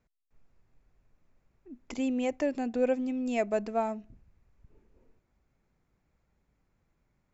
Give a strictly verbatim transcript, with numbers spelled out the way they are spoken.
три метра над уровнем неба два